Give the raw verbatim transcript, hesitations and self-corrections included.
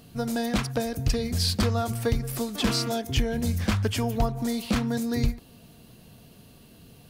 The man's bad taste, still I'm faithful, just like Journey, that you'll want me humanly.